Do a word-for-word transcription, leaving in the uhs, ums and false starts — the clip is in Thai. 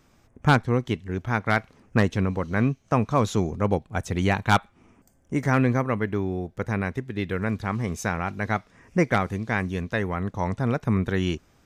ภาคธุรกิจหรือภาครัฐในชนบทนั้นต้องเข้าสู่ระบบอัจฉริยะครับอีกข่าวหนึ่งครับเราไปดูประธานาธิบดีโดนัลด์ทรัมป์แห่งสหรัฐนะครับได้กล่าวถึงการเยือนไต้หวันของท่านรัฐมนตรี